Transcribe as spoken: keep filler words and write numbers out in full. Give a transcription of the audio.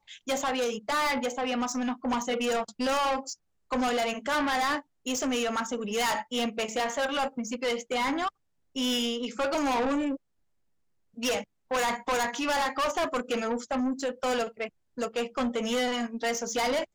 ya sabía editar, ya sabía más o menos cómo hacer videos, blogs, cómo hablar en cámara, y eso me dio más seguridad. Y empecé a hacerlo al principio de este año, y, y fue como un, bien, por, por aquí va la cosa, porque me gusta mucho todo lo que, lo que es contenido en redes sociales,